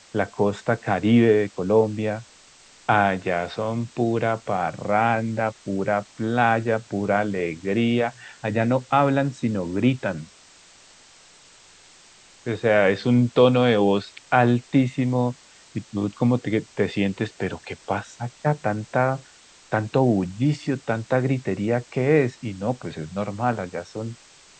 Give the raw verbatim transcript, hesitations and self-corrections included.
la costa Caribe de Colombia. Allá son pura parranda, pura playa, pura alegría. Allá no hablan sino gritan. O sea, es un tono de voz altísimo y tú como te, te sientes, pero ¿qué pasa acá? Tanta, tanto bullicio, tanta gritería, ¿qué es? Y no, pues es normal, allá son